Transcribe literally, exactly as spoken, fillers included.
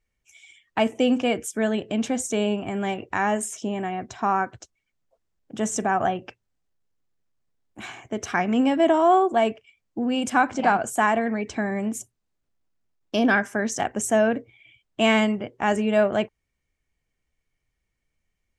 I think it's really interesting. And like, as he and I have talked just about like the timing of it all, like we talked yeah. about Saturn returns in our first episode. And as you know, like